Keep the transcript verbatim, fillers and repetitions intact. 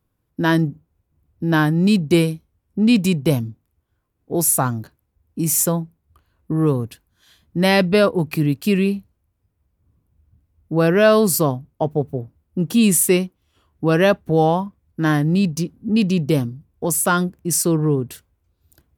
na Nididem Usang Iso Road n'ebe okirikiri were ụzọ ọpụpụ nke ise were pụọ na Nididem Usang Iso Road.